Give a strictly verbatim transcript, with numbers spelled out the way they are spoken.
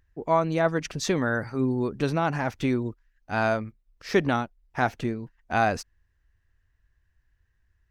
on the average consumer who does not have to, um, should not have to, uh,